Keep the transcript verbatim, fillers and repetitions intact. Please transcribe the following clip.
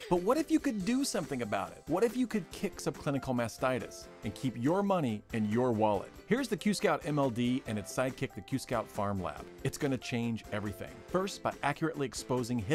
But what if you could do something about it? What if you could kick subclinical mastitis and keep your money in your wallet? Here's the Q-Scout M L D and its sidekick, the Q-Scout Farm Lab. It's going to change everything. First, by accurately exposing